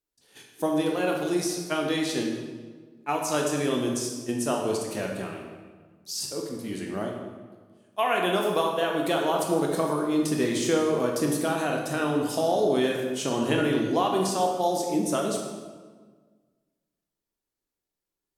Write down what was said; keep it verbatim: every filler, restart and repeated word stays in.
From the Atlanta Police Foundation, outside city limits in southwest DeKalb County. So confusing, right? All right, enough about that. We've got lots more to cover in today's show. Uh, Tim Scott had a town hall with Sean Hannity lobbing softballs inside his